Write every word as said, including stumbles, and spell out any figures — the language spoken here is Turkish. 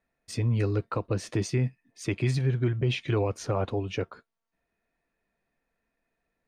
Sin yıllık kapasitesi sekiz virgül beş kilowatt saat olacak.